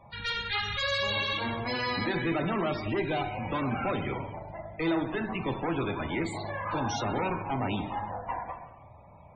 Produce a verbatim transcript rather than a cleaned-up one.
Desde Bañolas llega Don Pollo, el auténtico pollo de Fayez con sabor a maíz.